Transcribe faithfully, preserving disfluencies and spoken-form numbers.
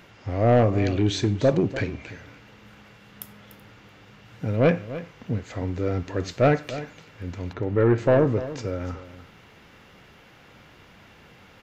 Ah, the elusive double ping. Anyway, we found the parts back. They don't go very far, but uh,